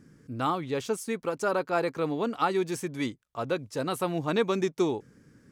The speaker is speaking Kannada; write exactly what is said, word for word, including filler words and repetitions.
ನಾವ್ ಯಶಸ್ವಿ ಪ್ರಚಾರ ಕಾರ್ಯಕ್ರಮವನ್ ಆಯೋಜಿಸಿದ್ವಿ, ಅದಕ್ ಜನಸಮೂಹನೇ ಬಂದಿತ್ತು.